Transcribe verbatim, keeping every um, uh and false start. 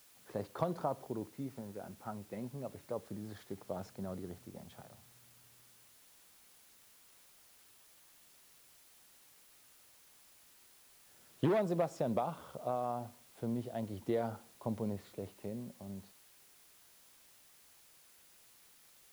vielleicht kontraproduktiv, wenn wir an Punk denken, aber ich glaube, für dieses Stück war es genau die richtige Entscheidung. Johann Sebastian Bach, äh, für mich eigentlich der Komponist schlechthin und